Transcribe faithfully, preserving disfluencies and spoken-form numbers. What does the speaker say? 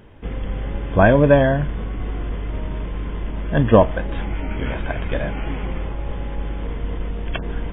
Fly over there and drop it. You just have to get in.